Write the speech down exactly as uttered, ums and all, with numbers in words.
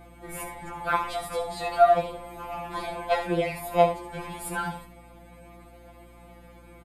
This righteous daughter died, but in every aspect of his life.